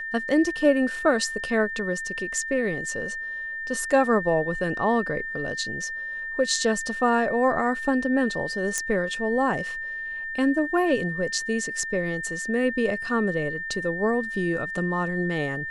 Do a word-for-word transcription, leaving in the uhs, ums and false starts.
of indicating first the characteristic experiences, discoverable within all great religions, which justify or are fundamental to the spiritual life, and the way in which these experiences may be accommodated to the worldview of the modern man